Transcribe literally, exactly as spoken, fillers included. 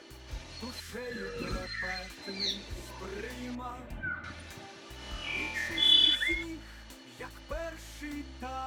Душею телепетний сприйма, і чистий сніг, як перший та.